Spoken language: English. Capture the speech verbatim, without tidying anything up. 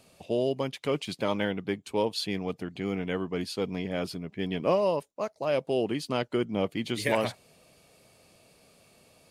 a whole bunch of coaches down there in the Big twelve seeing what they're doing, and everybody suddenly has an opinion. Oh, fuck Leipold. He's not good enough. He just yeah. lost.